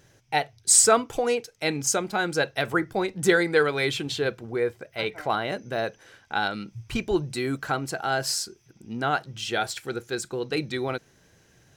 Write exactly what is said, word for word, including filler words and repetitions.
at some point, and sometimes at every point during their relationship with a client, that um, people do come to us not just for the physical. They do want to